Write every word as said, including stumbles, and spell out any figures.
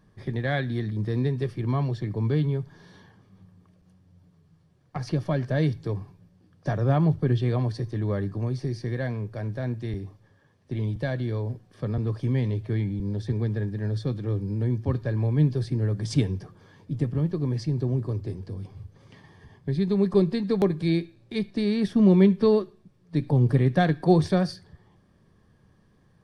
El general y el intendente firmamos el convenio. Hacía falta esto. Tardamos, pero llegamos a este lugar. Y como dice ese gran cantante trinitario Fernando Jiménez, que hoy no se encuentra entre nosotros, no importa el momento, sino lo que siento. Y te prometo que me siento muy contento hoy. Me siento muy contento porque este es un momento de concretar cosas